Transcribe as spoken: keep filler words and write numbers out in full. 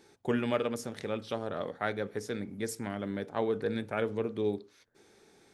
كل مرة مثلا خلال شهر او حاجة، بحيث ان الجسم لما يتعود، لان انت عارف برضو